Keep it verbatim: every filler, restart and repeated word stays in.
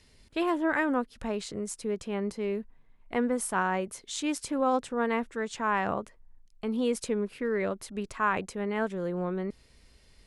She has her own occupations to attend to, and besides, she is too old to run after a child, and he is too mercurial to be tied to an elderly woman.